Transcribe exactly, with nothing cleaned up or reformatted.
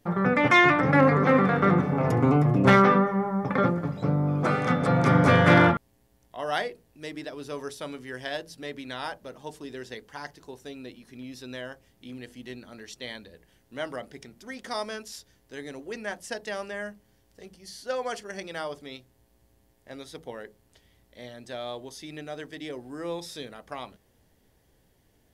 All right, maybe that was over some of your heads, maybe not, but hopefully there's a practical thing that you can use in there, even if you didn't understand it. Remember, I'm picking three comments that are going to win that set down there. Thank you so much for hanging out with me and the support. And uh, we'll see you in another video real soon, I promise.